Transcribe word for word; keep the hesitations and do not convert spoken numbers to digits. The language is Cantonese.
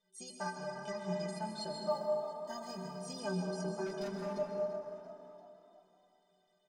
知白人家係嘅深水埗，但係唔知有冇小巴經過。